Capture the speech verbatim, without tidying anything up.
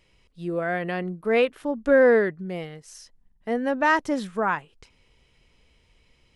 You are an ungrateful bird, miss, and the bat is right.